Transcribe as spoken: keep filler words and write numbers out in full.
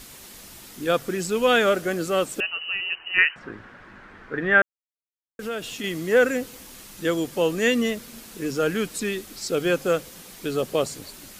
Я призываю организации принять надлежащие меры для выполнения резолюции Совета Безопасности.